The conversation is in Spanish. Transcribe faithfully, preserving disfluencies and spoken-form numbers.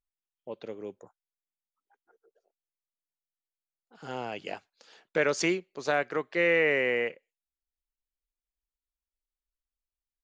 otro grupo. Ah, ya. Pero sí, o sea, creo que